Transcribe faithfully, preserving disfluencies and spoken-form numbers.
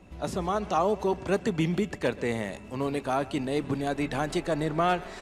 असमानताओं को प्रतिबिंबित करते हैं। उन्होंने कहा कि नए बुनियादी ढांचे का निर्माण